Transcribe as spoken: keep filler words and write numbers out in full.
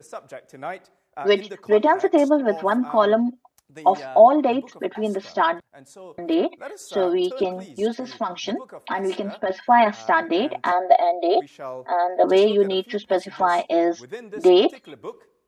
which returns a table with one column of all dates between the start date. So we can use this function and we can specify a start date and the end date. And the way you need to specify is date